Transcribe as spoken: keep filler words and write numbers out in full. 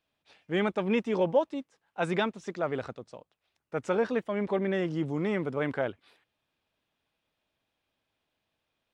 ואם התבנית היא רובוטית, אז היא גם תפסיק להביא לך תוצאות. אתה צריך לפעמים כל מיני גיוונים ודברים כאלה.